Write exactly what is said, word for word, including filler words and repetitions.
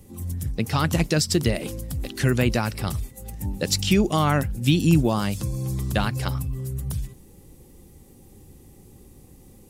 Then contact us today at curvey dot com. That's Q R V E Y dot com.